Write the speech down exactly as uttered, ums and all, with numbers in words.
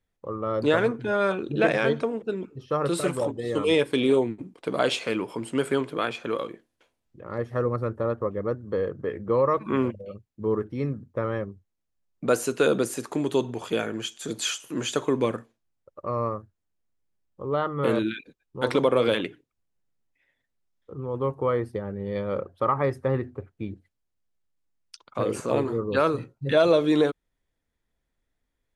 ولا انت يعني انت، ممكن لا ممكن يعني انت تعيش ممكن الشهر بتاعك تصرف بقد ايه يعني؟ خمسمية في اليوم تبقى عايش حلو، خمسمية في اليوم تبقى عايش حلو قوي. يعني عايش حلو مثلا ثلاث وجبات ب- بإيجارك، ب- امم. بروتين تمام. بس ت... بس تكون بتطبخ يعني، مش ت... مش تاكل بره. اه والله يا عم، الاكل الموضوع بره كويس. غالي. الموضوع كويس يعني، آه، بصراحة يستاهل التفكير. هي- خلصانه، عايزين نروح. يلا يلا بينا.